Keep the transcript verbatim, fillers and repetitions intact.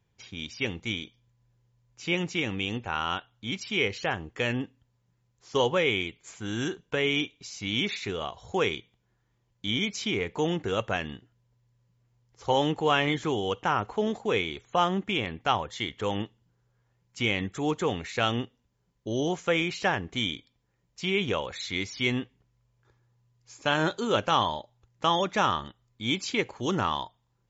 体性地，清净明达，一切善根。所谓慈悲喜舍慧，一切功德本。从观入大空慧方便道智中，见诸众生无非善地，皆有实心。三恶道刀杖一切苦恼，